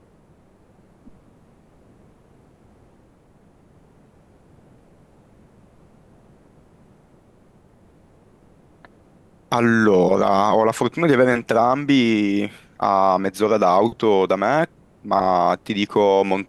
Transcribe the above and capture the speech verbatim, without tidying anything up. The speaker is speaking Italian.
Allora, ho la fortuna di avere entrambi a mezz'ora d'auto da me, ma ti dico Mon-